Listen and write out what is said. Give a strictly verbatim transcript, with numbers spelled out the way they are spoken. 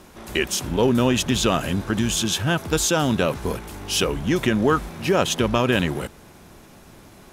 Its low-noise design produces half the sound output, so you can work just about anywhere.